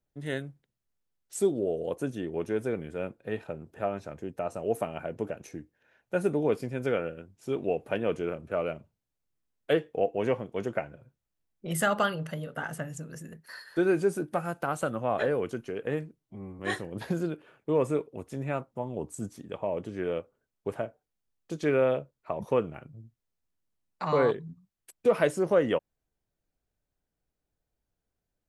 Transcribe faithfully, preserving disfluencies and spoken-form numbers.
今天是我自己，我觉得这个女生哎很漂亮，想去搭讪，我反而还不敢去。但是如果今天这个人是我朋友觉得很漂亮，哎，我我就很我就敢了。你是要帮你朋友搭讪是不是？对对，就是帮他搭讪的话，哎，我就觉得哎嗯没什么。但是如果是我今天要帮我自己的话，我就觉得不太，就觉得好困难，哦，会就还是会有。